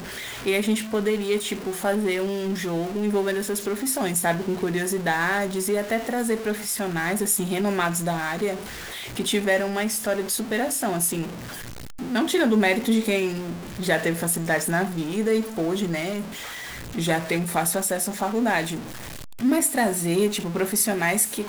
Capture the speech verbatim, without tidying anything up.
E a gente poderia, tipo, fazer um jogo envolvendo essas profissões, sabe? Com curiosidades e até trazer profissionais, assim, renomados da área que tiveram uma história de superação, assim. Não tirando o mérito de quem já teve facilidades na vida e pôde, né, já ter um fácil acesso à faculdade. Mas trazer, tipo, profissionais que